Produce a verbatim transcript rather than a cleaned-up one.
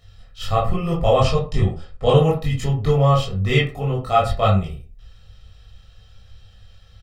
সাফল্য পাওয়া সত্ত্বেও পরবর্তী চোদ্দ মাস দেব কোনো কাজ পাননি।